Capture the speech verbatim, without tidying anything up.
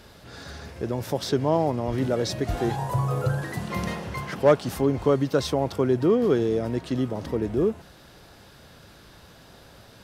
Et donc forcément, on a envie de la respecter. Je crois qu'il faut une cohabitation entre les deux et un équilibre entre les deux.